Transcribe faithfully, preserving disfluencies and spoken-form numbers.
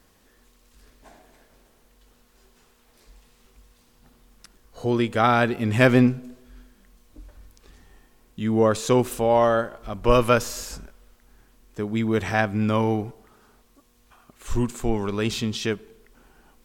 Holy God in heaven, you are so far above us that we would have no fruitful relationship